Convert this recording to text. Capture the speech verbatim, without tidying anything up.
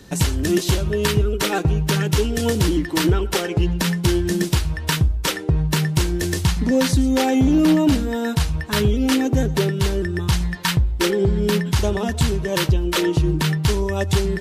Asalin shabi yang gagi kadung wani konang kwargi. Bosu ayunga ma, ayunga da gamal ma. Dama tu garjang beshu, o achung.